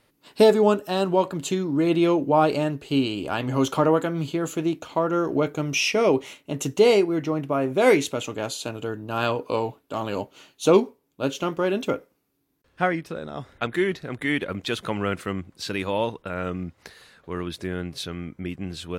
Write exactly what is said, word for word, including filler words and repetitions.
Hey everyone, and welcome to Radio Y N P. I'm your host, Carter Wickham, here for the Carter Wickham Show. And today we're joined by a very special guest, Senator Niall O'Donoghue. So, let's jump right into it. How are you today, Niall? I'm good, I'm good. I'm just coming around from City Hall, um, where I was doing some meetings with